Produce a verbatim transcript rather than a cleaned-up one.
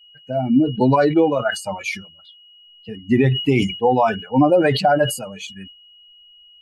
Tamam mı? Dolaylı olarak savaşıyorlar. Yani direkt değil, dolaylı. Ona da vekalet savaşı dedi.